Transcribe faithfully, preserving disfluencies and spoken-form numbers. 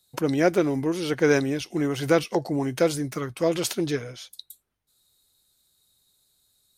Premiat a nombroses acadèmies, universitats o comunitats d'intel·lectuals estrangeres.